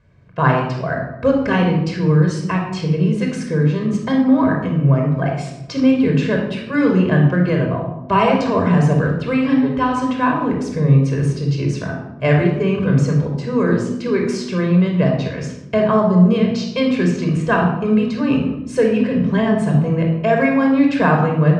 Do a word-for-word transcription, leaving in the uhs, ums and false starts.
Viator. Book guided tours, activities, excursions, and more in one place to make your trip truly unforgettable. Viator has over three hundred thousand travel experiences to choose from. Everything from simple tours to extreme adventures, and all the niche, interesting stuff in between. So you can plan something that everyone you're traveling with